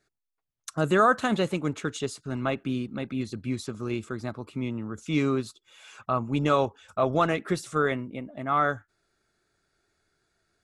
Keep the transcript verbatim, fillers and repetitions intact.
Uh, there are times, I think, when church discipline might be might be used abusively. For example, communion refused. Um, we know uh, one Christopher in, in in our